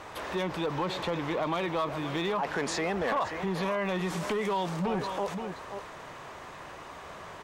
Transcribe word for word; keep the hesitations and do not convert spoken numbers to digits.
Down to that bush, tried to, I might have gone through the video. I couldn't see him there. Oh, he's there in a just big old moose. Oh, moose. Oh.